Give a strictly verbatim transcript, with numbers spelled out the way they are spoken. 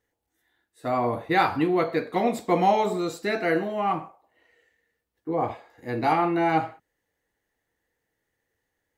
So ja, nu wordt het ganz bemazelde staat er nu. Ja, en dan uh,